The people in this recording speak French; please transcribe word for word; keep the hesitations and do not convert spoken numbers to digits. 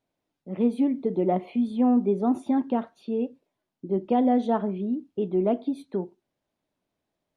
Résulte de la fusion des anciens quartiers de Kalajärvi et de Lakisto.